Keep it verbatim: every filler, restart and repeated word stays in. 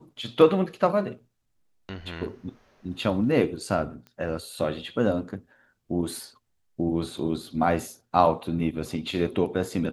de todo mundo que tava ali. Uhum. Tipo, não tinha um negro, sabe? Era só gente branca. Os, os, os mais alto nível, assim, diretor pra cima,